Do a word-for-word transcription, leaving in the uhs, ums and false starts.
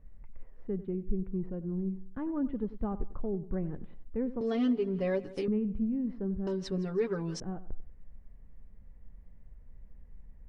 said Jay Pinkney suddenly. "I want you to stop at Cold Branch. There's a landing there that they made to use sometimes when the river was up."